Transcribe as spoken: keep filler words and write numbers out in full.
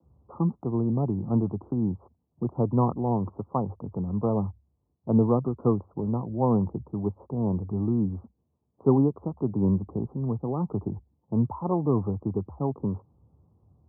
comfortably muddy under the trees, which had not long sufficed as an umbrella, and the rubber coats were not warranted to withstand a deluge, so we accepted the invitation with alacrity and paddled over through the pelting